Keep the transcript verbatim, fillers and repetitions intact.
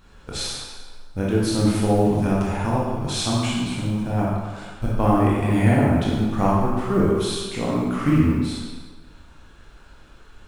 that does unfold without the help of assumptions from without, but by inherent and proper proofs drawing credence